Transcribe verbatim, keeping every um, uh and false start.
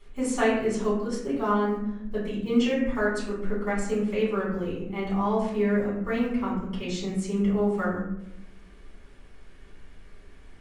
His sight is hopelessly gone, but the injured parts were progressing favorably, and all fear of brain complications seemed over.